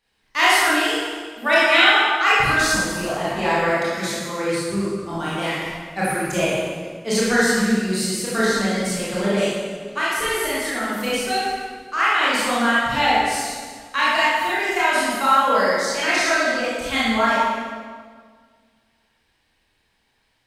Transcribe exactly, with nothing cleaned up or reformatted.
As for me, right now, I personally feel F B I Director Christopher Wray's boot on my neck every day. As a person who uses the First Amendment to make a living, I'm censored on Facebook. I might as well not post. I've got thirty thousand followers, and I struggle to get ten likes.